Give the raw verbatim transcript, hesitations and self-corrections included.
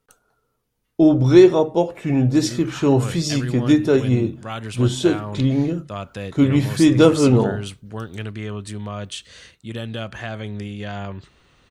Aubrey rapporte une description physique détaillée de Suckling que lui fait Davenant.